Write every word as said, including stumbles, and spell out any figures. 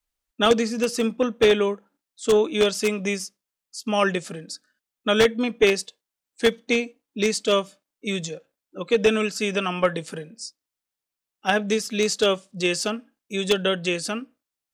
Now this is the simple payload. So you are seeing this small difference. Now let me paste fifty list of user. Okay, then we'll see the number difference. I have this list of JSON, user.json.